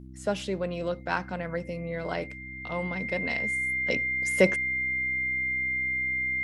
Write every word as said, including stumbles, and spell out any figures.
especially when you look back on everything, you're like, oh my goodness, like six